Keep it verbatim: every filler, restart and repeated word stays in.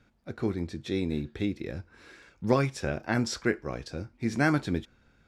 according to Geniepedia, writer and scriptwriter. He's an amateur magician.